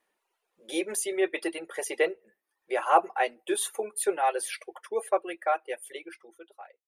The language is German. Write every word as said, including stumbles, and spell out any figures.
Geben Sie mir bitte den Präsidenten. Wir haben ein dysfunktionales Strukturfabrikat der Pflegestufe drei.